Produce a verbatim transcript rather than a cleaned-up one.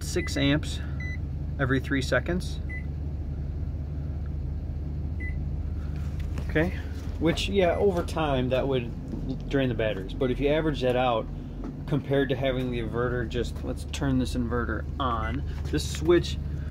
six amps every three seconds. Okay, which, yeah, over time that would drain the batteries. But if you average that out, compared to having the inverter just, let's turn this inverter on. This switch